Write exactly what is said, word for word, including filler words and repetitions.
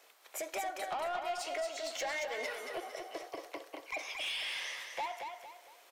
Sit down. Oh, there she goes. She's driving. That's